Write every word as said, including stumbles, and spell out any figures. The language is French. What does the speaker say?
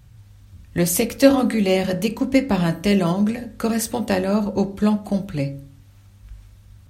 Le secteur angulaire découpé par un tel angle correspond alors au plan complet.